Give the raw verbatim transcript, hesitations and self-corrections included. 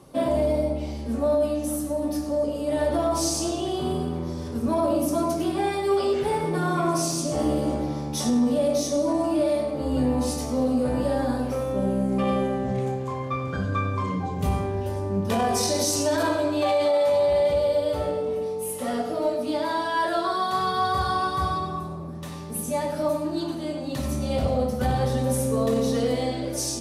W moim smutku i radości, w moim zwątpieniu i pewności czuję, czuję miłość Twoją, Jahwe. Patrzysz na mnie z taką wiarą, z jaką nigdy nikt nie odważył spojrzeć.